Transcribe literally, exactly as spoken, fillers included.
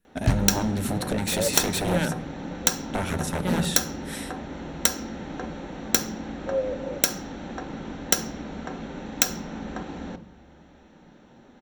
En een man die voelt geen seksualiteit. Ja. Daar gaat het wel ja. mis.